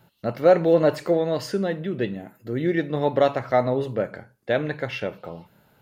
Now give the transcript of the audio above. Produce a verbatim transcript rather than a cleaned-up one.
На Твер було нацьковано сина Дюденя, двоюрідного брата хана Узбека, темника Шевкала.